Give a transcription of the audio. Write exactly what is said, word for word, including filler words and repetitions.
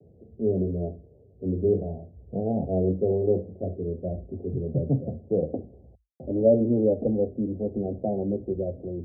room in the, in the beer house. Oh. Uh, and so we're a little protected at that particular bed. Sure. And right in here we have some of our students working on final mixes actually.